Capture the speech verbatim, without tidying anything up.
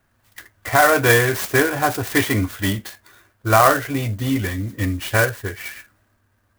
Carradale still has a fishing fleet, largely dealing in shellfish.